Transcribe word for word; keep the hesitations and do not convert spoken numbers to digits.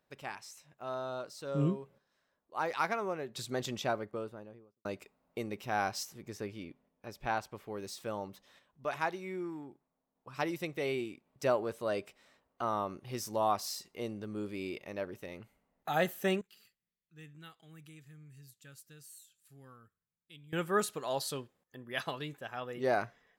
the cast. Uh, so mm-hmm. I, I kind of want to just mention Chadwick Boseman. I know he wasn't like in the cast because like he has passed before this filmed. But how do you how do you think they dealt with like um his loss in the movie and everything? I think they not only gave him his justice for in universe, but also in reality to how they yeah.